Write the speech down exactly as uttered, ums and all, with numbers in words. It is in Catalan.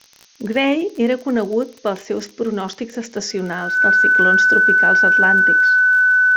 Gray era conegut pels seus pronòstics estacionals dels ciclons tropicals atlàntics.